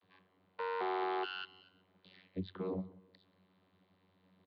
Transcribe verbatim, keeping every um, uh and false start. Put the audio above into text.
It's cool.